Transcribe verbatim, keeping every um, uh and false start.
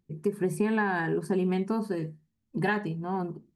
te ofrecían la- los alimentos eh, gratis, ¿no?